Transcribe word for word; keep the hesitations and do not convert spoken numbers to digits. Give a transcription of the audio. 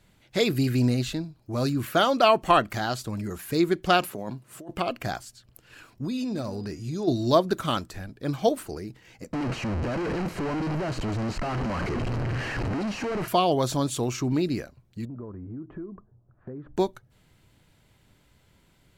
Hey, V V Nation. Well, you found our podcast on your favorite platform for podcasts. We know that you'll love the content, and hopefully it makes you better informed investors in the stock market. Be sure to follow us on social media. You can go to YouTube, Facebook,